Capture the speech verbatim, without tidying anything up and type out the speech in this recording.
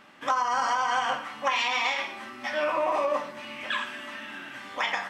Ba, quẹt, quẹt